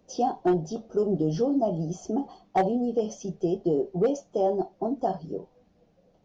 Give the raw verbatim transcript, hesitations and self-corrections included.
tient un diplôme de journalisme à l'université de Western Ontario.